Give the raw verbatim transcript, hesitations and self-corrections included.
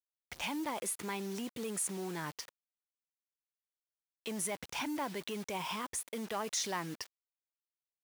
September ist mein Lieblingsmonat. Im September beginnt der Herbst in Deutschland.